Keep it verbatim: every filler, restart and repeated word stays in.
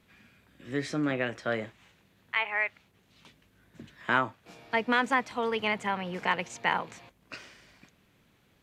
There's something I gotta tell you. I heard. How? Like, Mom's not totally gonna tell me you got expelled.